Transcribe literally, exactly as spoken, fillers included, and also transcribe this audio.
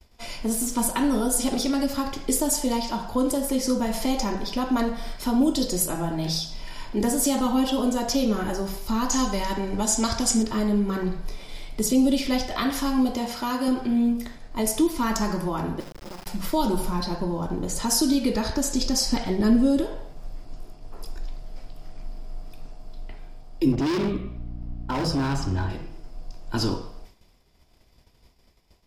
Das ist was anderes. Ich habe mich immer gefragt, ist das vielleicht auch grundsätzlich so bei Vätern? Ich glaube, man vermutet es aber nicht. Und das ist ja aber heute unser Thema, also Vater werden. Was macht das mit einem Mann? Deswegen würde ich vielleicht anfangen mit der Frage, als du Vater geworden bist, bevor du Vater geworden bist, hast du dir gedacht, dass dich das verändern würde? In dem Ausmaß nein. Also